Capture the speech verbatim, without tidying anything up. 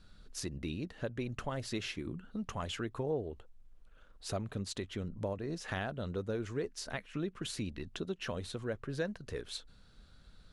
indeed had been twice issued and twice recalled. Some constituent bodies had, under those writs, actually proceeded to the choice of representatives.